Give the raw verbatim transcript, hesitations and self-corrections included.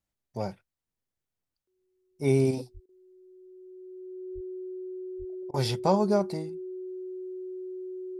Ouais. Et ouais, j'ai pas regardé.